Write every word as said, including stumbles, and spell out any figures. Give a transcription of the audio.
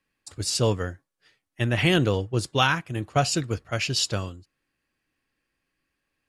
with silver, and the handle was black and encrusted with precious stones.